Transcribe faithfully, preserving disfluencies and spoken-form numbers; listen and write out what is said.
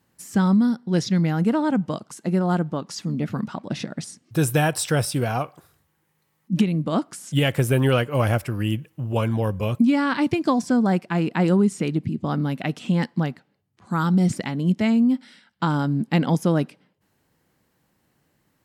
some listener mail. I get a lot of books. I get a lot of books from different publishers. Does that stress you out? Getting books? Yeah, because then you're like, oh, I have to read one more book. Yeah, I think also like I, I always say to people, I'm like, I can't like promise anything. Um, and also like,